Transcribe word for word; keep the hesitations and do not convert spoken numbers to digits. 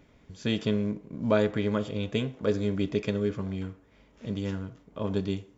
so you can buy pretty much anything but it's going to be taken away from you at the end of the day